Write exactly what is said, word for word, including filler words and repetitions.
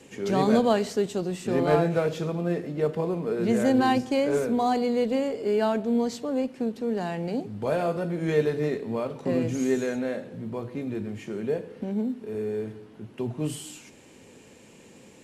Canlı başla çalışıyorlar. Rimel'in de açılımını yapalım. Rize yani, Merkez evet. Mahalleleri Yardımlaşma ve Kültür Derneği. Bayağı da bir üyeleri var. Kurucu evet. üyelerine bir bakayım dedim şöyle. Hı hı. Ee, kırk dokuz